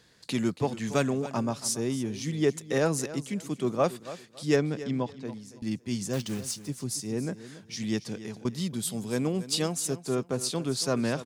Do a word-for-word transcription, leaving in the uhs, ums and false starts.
Qu'est le port du Vallon à Marseille. Juliette Herz est une photographe qui aime immortaliser les paysages de la cité phocéenne. Juliette Hérodi, de son vrai nom, tient cette passion de sa mère